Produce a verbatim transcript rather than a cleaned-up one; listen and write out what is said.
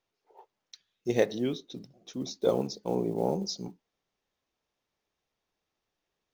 He had used the two stones only once.